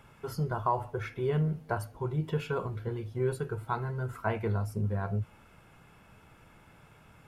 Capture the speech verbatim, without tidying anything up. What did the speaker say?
müssen darauf bestehen, dass politische und religiöse Gefangene freigelassen werden.